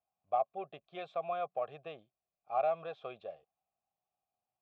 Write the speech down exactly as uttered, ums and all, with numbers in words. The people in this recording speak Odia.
ବାପୁ ଟିକିଏ ସମୟ ପଢ଼ିଦେଇ ଆରାମରେ ଶୋଇଯାଏ।